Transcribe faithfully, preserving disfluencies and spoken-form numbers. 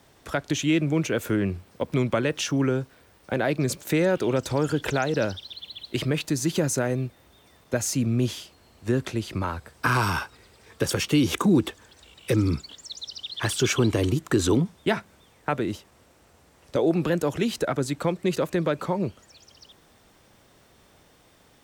praktisch jeden Wunsch erfüllen. Ob nun Ballettschule, ein eigenes Pferd oder teure Kleider. Ich möchte sicher sein, dass sie mich wirklich mag. Ah, das verstehe ich gut. Ähm, hast du schon dein Lied gesungen? Ja, habe ich. Da oben brennt auch Licht, aber sie kommt nicht auf den Balkon.